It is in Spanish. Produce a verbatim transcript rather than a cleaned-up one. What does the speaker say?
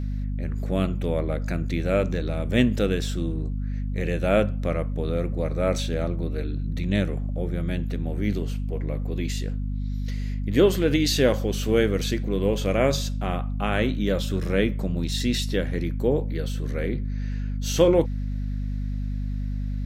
en cuanto a la cantidad de la venta de su heredad para poder guardarse algo del dinero, obviamente movidos por la codicia. Y Dios le dice a Josué, versículo dos, harás a Ai y a su rey como hiciste a Jericó y a su rey, solo